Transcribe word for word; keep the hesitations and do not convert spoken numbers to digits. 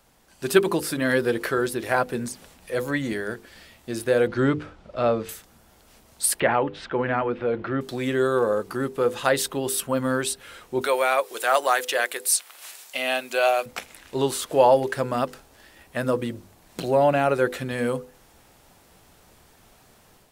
The typical scenario that occurs, that happens every year, is that a group of scouts going out with a group leader or a group of high school swimmers will go out without life jackets, and uh, a little squall will come up and they'll be blown out of their canoe